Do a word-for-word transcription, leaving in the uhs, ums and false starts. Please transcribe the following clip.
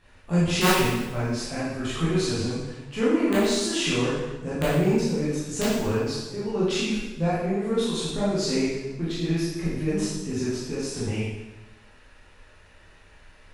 Unshaken by this adverse criticism, Germany rests assured that by means of its semblance, it will achieve that universal supremacy which it is convinced is its destiny.